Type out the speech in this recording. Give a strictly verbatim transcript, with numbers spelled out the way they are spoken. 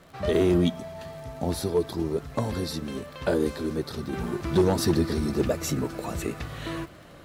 Et oui, on se retrouve en résumé avec le maître des mots devant ses deux grilles de Maximo croisés.